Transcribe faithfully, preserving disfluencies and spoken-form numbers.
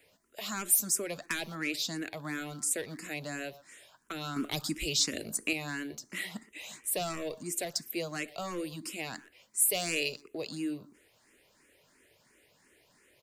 have some sort of admiration around certain kind of um, occupations. And so you start to feel like, oh, you can't say what you